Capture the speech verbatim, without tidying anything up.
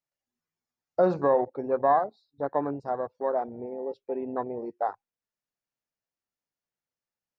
Es veu que llavors ja començava a aflorar en mi l'esperit no militar.